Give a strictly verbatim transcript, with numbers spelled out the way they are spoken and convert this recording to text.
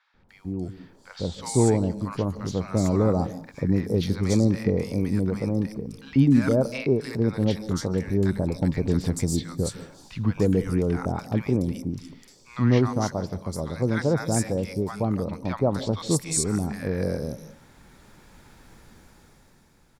più persone, più conosco le persone, allora è, è decisamente è immediatamente il leader e deve tenere sempre le priorità, le competenze a servizio di quelle priorità, altrimenti non riusciamo a fare questa cosa. La cosa interessante è che quando raccontiamo questo schema eh,